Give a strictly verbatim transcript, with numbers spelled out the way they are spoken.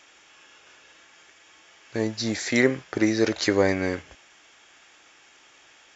найди фильм призраки войны